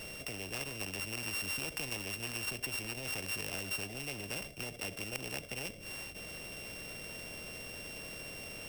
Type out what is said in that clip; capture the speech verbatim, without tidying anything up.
lugar en el dos mil diecisiete, en el dos mil dieciocho subimos al, al segundo lugar, no, al primer lugar, perdón.